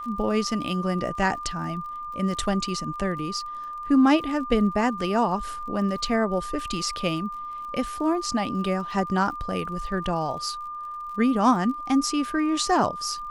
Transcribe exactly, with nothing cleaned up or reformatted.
boys in England at that time, in the twenties and thirties, who might have been badly off when the terrible fifties came if Florence Nightingale had not played with her dolls. Read on and see for yourselves.